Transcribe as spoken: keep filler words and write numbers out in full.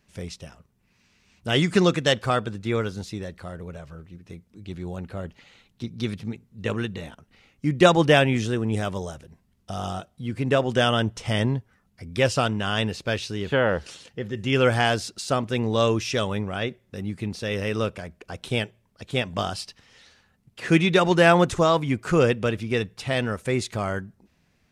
face down. Now, you can look at that card, but the dealer doesn't see that card or whatever. They give you one card. Give it to me. Double it down. You double down usually when you have eleven. Uh, you can double down on ten. I guess on nine, especially if sure. if the dealer has something low showing, right? Then you can say, hey, look, I, I can't I can't bust. Could you double down with twelve? You could, but if you get a ten or a face card,